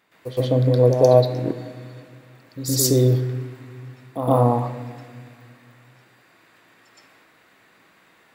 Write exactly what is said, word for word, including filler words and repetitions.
something like that. You see, uh,